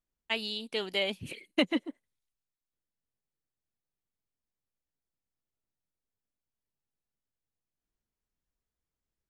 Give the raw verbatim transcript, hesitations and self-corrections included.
阿姨，对不对？